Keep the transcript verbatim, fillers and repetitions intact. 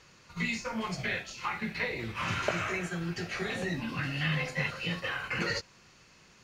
Be someone's bitch. I could pay you. He thinks I'm with the prison. We're not exactly a doctor.